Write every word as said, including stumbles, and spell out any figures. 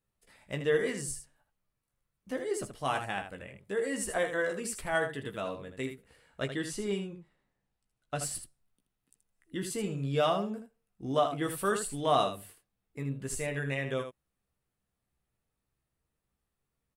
And there is there is a plot happening. There is, or at least character development. They like you're seeing a you're seeing young love, your first love in the San Hernando